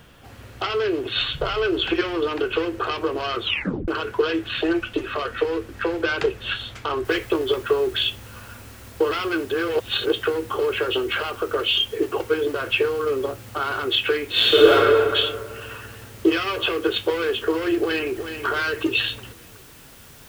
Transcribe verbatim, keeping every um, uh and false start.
Alan's, Alan's views on the drug problem was he had great sympathy for drug, drug addicts and victims of drugs. What Alan deals is drug pushers and traffickers who poison their children and streets drugs. He also despised right-wing parties